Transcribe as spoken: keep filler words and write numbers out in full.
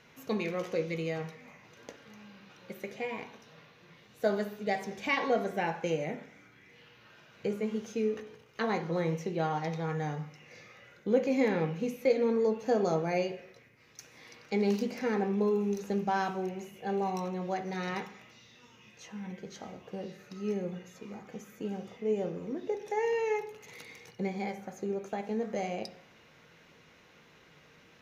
It's gonna be a real quick video. It's a cat. So you got some cat lovers out there. Isn't he cute? I like Bling too, y'all, as y'all know. Look at him. He's sitting on a little pillow, right? And then he kind of moves and bobbles along and whatnot. Trying to get y'all a good view so y'all can see him clearly. Look at that. And it has, that's what he looks like in the back.